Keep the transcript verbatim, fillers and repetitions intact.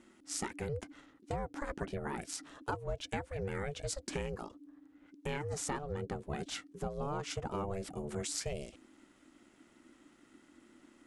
Second, there are property rights, of which every marriage is a tangle, and the settlement of which the law should always oversee.